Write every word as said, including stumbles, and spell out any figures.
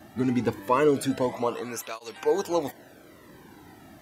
going to be the final two Pokemon in this battle. They're both level